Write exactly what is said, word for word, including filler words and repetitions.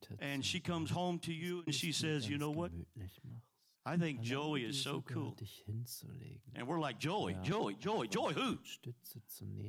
And she comes home to you and she says, you know what? I think Joey is so cool. And we're like, Joey, Joey, Joey, Joey who?